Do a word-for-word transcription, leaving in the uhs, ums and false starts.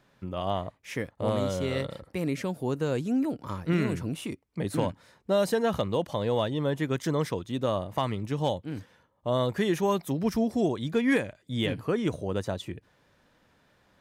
的，是我们一些便利生活的应用啊，应用程序。没错，那现在很多朋友啊，因为这个智能手机的发明之后，嗯，呃，可以说足不出户一个月也可以活得下去。